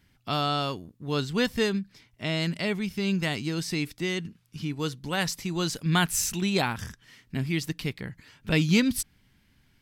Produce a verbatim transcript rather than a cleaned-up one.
uh, was with him, and everything that Yosef did, he was blessed. He was matzliach. Now here's the kicker. Vayimtz